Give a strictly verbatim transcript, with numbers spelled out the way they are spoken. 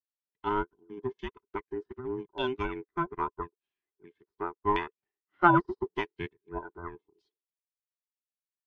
Uh, leadership affects really ongoing profit output, which is therefore how is affected in operations.